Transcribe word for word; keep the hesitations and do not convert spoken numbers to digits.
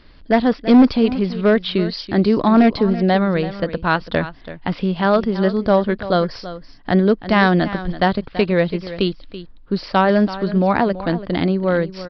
"Let us imitate his virtues and do honor to his memory," said the pastor, as he held his little daughter close and looked down at the pathetic figure at his feet, whose silence was more eloquent than any words.